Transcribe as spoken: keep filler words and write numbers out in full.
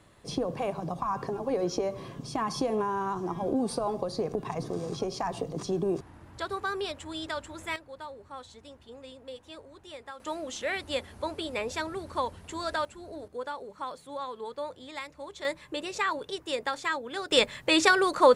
气流配合的话，可能会有一些下陷啊，然后雾凇，或是也不排除有一些下雪的几率。交通方面，初一到初三，国道五号石碇坪林每天五点到中午十二点封闭南向路口；初二到初五，国道五号苏澳罗东宜兰头城每天下午一点到下午六点北向路口